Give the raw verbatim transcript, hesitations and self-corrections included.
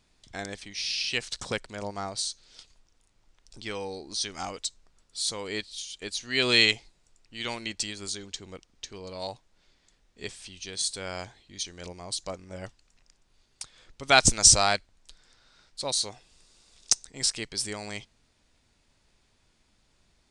and if you shift click middle mouse, you'll zoom out. So it's it's really, you don't need to use the zoom tool at all if you just uh, use your middle mouse button there. But that's an aside. It's also, Inkscape is the only